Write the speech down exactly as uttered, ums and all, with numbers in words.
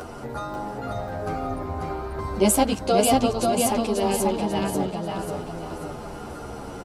De esa victoria, de esa victoria todos me saqué de esa